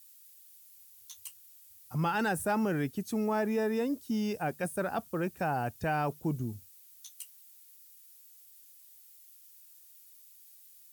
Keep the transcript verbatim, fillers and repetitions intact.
Amma ana samun rikicin wariyar yanki a ƙasar Afirka ta Kudu.